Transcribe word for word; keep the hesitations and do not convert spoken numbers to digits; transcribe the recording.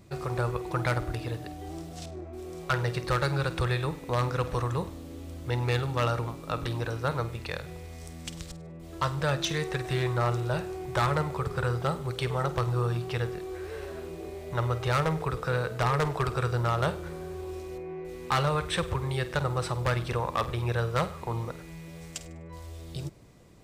கொண்டா கொண்டாடப்படுகிறது. அன்னைக்கு தொடங்குற தொழிலும் வாங்குகிற பொருளும் மென்மேலும் வளரும் அப்படிங்கிறது தான் நம்பிக்கை. அந்த அட்சய திருதியை நாளில் தானம் கொடுக்கறது தான் முக்கியமான பங்கு வகிக்கிறது. நம்ம தியானம் கொடுக்க தானம் கொடுக்கறதுனால அளவற்ற புண்ணியத்தை நம்ம சம்பாதிக்கிறோம் அப்படிங்கிறது தான் உண்மை.